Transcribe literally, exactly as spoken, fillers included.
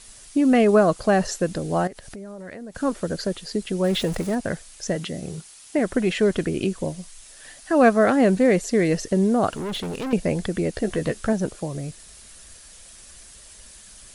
"You may well class the delight, the honor, and the comfort of such a situation together," said Jane. "They are pretty sure to be equal. However, I am very serious in not wishing anything to be attempted at present for me."